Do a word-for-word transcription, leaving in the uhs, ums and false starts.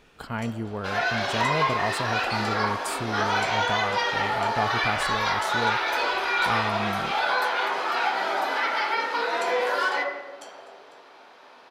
kind you were in general, but also how kind you were to our dog, right? Our dog who passed away last year. Um,